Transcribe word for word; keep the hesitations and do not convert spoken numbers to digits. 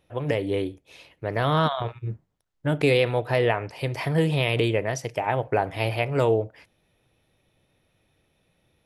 vấn đề gì, mà nó nó kêu em ok làm thêm tháng thứ hai đi, rồi nó sẽ trả một lần hai tháng luôn.